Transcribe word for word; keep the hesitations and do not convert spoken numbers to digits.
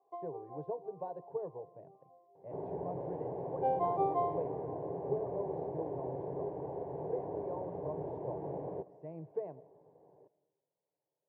Distillery was opened by the Cuervo family, and two hundred twenty-nine years later, Cuervo is still going strong. Family owned from the start. Same family.